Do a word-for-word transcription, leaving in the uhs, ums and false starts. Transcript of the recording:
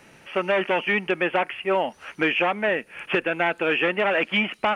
Dans une de mes actions, mais jamais. C'est un intérêt général et qui se passe